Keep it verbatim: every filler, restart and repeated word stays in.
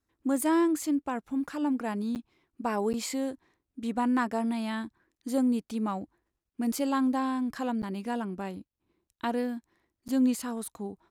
मोजांसिन पारफर्म खालामग्रानि बावैसो बिबान नागारनाया जोंनि टीमआव मोनसे लांदां खालामनानै गालांबाय आरो जोंनि साहसखौ